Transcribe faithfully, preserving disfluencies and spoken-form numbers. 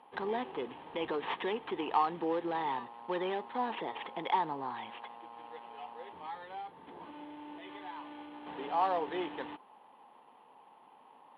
Collected, they go straight to the onboard lab, where they are processed and analyzed. Fire it up, take it out. The R O V can